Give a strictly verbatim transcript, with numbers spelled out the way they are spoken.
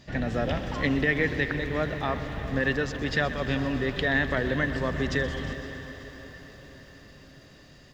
का नज़ारा India gate देखने के बाद आप मेरे जस्ट पीछे आप अभी हम लोग देख के आए हैं पार्लियामेंट, वो आप पीछे